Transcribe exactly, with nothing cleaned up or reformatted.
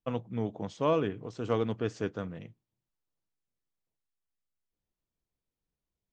no, no console ou você joga no P C também?